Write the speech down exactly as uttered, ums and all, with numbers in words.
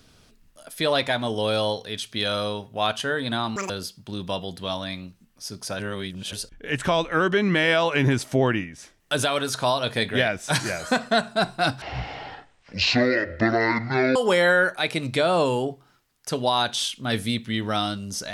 I feel like I'm a loyal H B O watcher. You know, I'm one of those blue bubble dwelling successor. We just... It's called Urban Male in His forties. Is that what it's called? Okay, great. Yes, yes. So, but I know where I can go to watch my Veep reruns